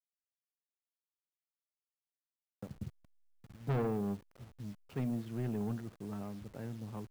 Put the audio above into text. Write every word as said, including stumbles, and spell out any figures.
The dream is really wonderful, uh, but I don't know how